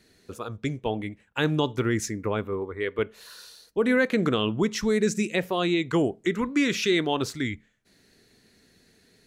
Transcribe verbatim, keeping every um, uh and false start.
I'm ping-ponging. I'm not the racing driver over here. But what do you reckon, Kunal? Which way does the F I A go? It would be a shame, honestly.